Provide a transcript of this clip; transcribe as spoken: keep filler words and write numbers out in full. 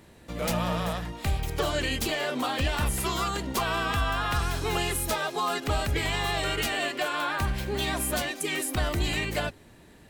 В той реке моя судьба, мы с тобой два берега, не сойтись нам никак.